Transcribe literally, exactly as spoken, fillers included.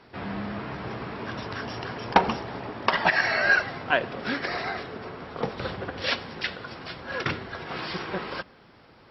ありがとう。